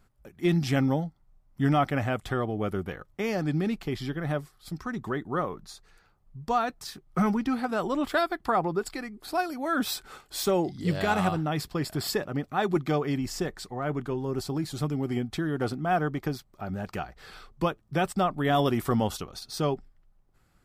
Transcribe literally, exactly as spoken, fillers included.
in general, you're not going to have terrible weather there. And in many cases, you're going to have some pretty great roads. But we do have that little traffic problem that's getting slightly worse. So yeah. you've got to have a nice place to sit. I mean, I would go eighty-six or I would go Lotus Elise or something where the interior doesn't matter because I'm that guy. But that's not reality for most of us. So